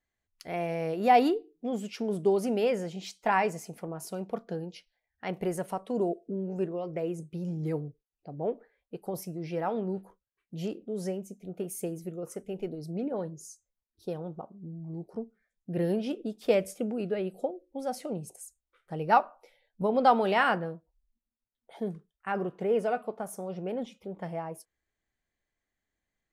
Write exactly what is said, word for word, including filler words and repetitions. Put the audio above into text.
É, e aí, nos últimos doze meses, a gente traz essa informação importante, a empresa faturou um vírgula dez bilhão, tá bom? E conseguiu gerar um lucro de duzentos e trinta e seis vírgula setenta e dois milhões, que é um, um lucro grande e que é distribuído aí com os acionistas, tá legal? Vamos dar uma olhada? Agro três, olha a cotação hoje, menos de trinta reais.